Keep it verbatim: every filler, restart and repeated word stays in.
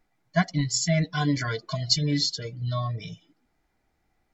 That insane android continues to ignore me.